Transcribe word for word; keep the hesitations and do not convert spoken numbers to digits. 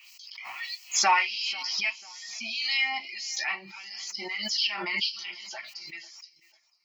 Said Yassine ist ein palästinensischer Menschenrechtsaktivist.